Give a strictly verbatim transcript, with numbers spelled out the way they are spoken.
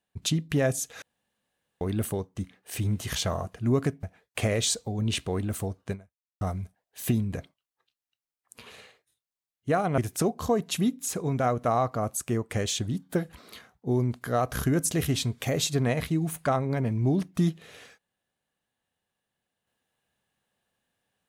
G P S. Spoilerfotos finde ich schade. Schaut, Caches ohne Spoilerfotos kann finden. Ja, dann wieder zurückgekommen in die Schweiz und auch da geht das Geocachen weiter. Und gerade kürzlich ist ein Cache in der Nähe aufgegangen, ein Multi.